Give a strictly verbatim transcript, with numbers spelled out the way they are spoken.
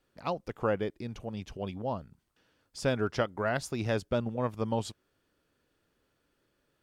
out the credit in twenty twenty-one. Senator Chuck Grassley has been one of the most